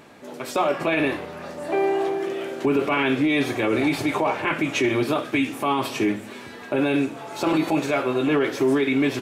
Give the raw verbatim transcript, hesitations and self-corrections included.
I started playing it with a band years ago, and it used to be quite a happy tune. It was an upbeat, fast tune. And then somebody pointed out that the lyrics were really miserable.